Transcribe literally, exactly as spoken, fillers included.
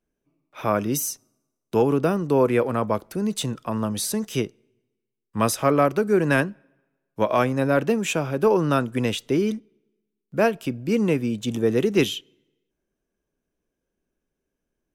Halis, doğrudan doğruya ona baktığın için anlamışsın ki, mazharlarda görünen ve aynelerde müşahede olunan güneş değil, belki bir nevi cilveleridir.